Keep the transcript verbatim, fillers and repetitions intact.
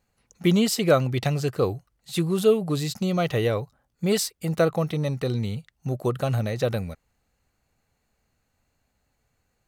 बिनि सिगां बिथांजोखौ जिगुजौ गुजिस्नि मायथाइयाव मिस इन्टारकन्टिनेन्टेलनि मुकुट गानहोनाय जादोंमोन।